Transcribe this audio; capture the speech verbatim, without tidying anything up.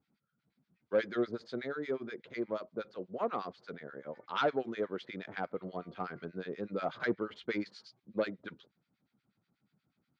Right? There was a scenario that came up that's a one-off scenario. I've only ever seen it happen one time in the in the hyperspace, like, depl